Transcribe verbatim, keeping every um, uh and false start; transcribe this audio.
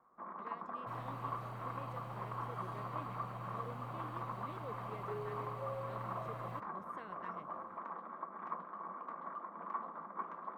राजनेताओं के हौसले जब सड़क से गुजरते हैं और उनके लिए हमें रोक दिया जाता है, तब मुझे बहुत गुस्सा आता है।